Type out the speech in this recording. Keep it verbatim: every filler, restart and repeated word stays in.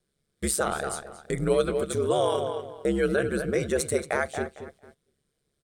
Besides, ignore them for too long, and your lenders may just take action